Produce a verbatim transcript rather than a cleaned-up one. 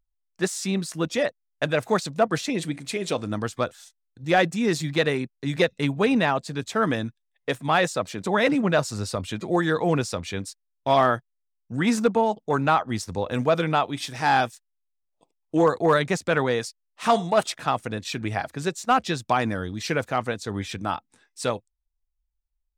this seems legit. And then of course, if numbers change, we can change all the numbers. But the idea is you get a, you get a way now to determine if my assumptions or anyone else's assumptions or your own assumptions are reasonable or not reasonable, and whether or not we should have, or, or I guess better way is how much confidence should we have? Because it's not just binary. We should have confidence or we should not. So